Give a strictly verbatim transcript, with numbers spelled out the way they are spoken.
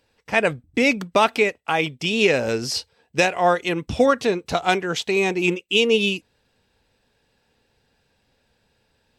kind of big bucket ideas that are important to understand in any